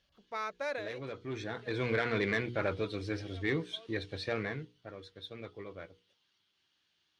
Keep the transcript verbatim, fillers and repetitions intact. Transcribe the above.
L'aigua de pluja és un gran aliment per a tots els éssers vius i especialment per als que són de color verd.